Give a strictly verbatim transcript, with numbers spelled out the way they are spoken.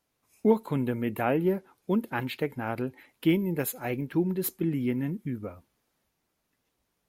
Urkunde, Medaille und Anstecknadel gehen in das Eigentum des Beliehenen über.